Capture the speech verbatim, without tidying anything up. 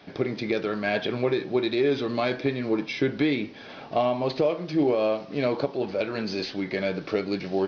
putting together a match and what it what it is, or in my opinion, what it should be. Um, I was talking to uh, you know a couple of veterans this weekend. I had the privilege of working